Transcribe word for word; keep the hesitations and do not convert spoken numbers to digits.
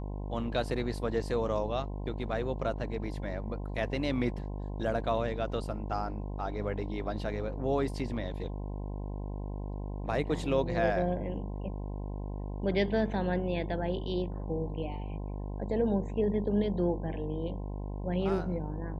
उनका सिर्फ इस वजह से हो रहा होगा क्योंकि भाई वो प्रथा के बीच में है। कहते नहीं मिथ, लड़का होएगा तो संतान आगे बढ़ेगी, वंश आगे बढ़े, वो इस चीज में है। फिर भाई कुछ लोग हैं, मुझे तो समझ नहीं आता भाई, एक हो गया है और चलो मुश्किल से तुमने दो कर लिए, वहीं रुक जाओ ना।